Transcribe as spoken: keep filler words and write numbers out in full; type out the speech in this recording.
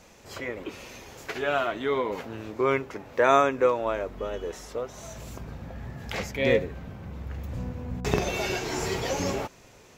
chilling. Yeah, yo. I'm going to town, don't worry about the sauce. Let's get it.